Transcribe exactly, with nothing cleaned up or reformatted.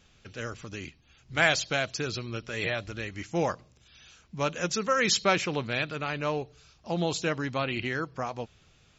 there for the mass baptism that they had the day before. But it's a very special event, and I know almost everybody here probably